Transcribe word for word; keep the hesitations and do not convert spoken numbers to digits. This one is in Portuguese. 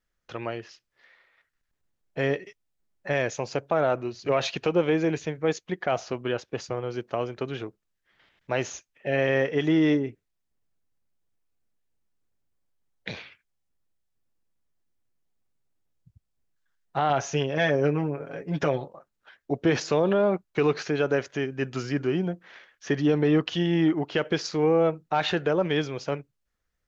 mas é, é, são separados. Eu acho que toda vez ele sempre vai explicar sobre as personas e tal em todo jogo. Mas é, ele. Ah, sim, é, eu não. Então, o persona, pelo que você já deve ter deduzido aí, né? Seria meio que o que a pessoa acha dela mesma, sabe?